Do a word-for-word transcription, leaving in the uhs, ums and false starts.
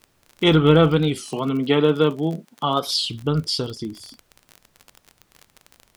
Irebraben yeffɣen mgal adabu ɣef ssebba n tsertit.